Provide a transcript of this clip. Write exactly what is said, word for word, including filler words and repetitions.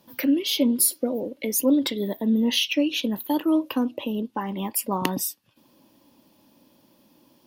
The Commission's role is limited to the administration of federal campaign finance laws.